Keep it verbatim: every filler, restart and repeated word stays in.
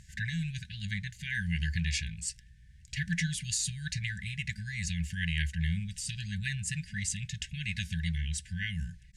Afternoon with elevated fire weather conditions. Temperatures will soar to near eighty degrees on Friday afternoon, with southerly winds increasing to twenty to thirty miles per hour.